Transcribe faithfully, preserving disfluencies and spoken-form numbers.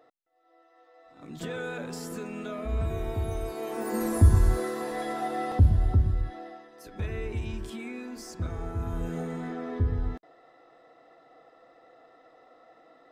I'm just enough to make you smile.